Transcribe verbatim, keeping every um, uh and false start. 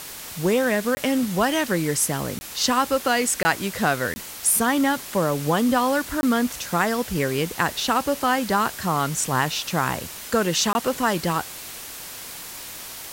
Wherever and whatever you're selling, Shopify's got you covered. Sign up for a one dollar per month trial period at shopify.com slash try. Go to Shopify.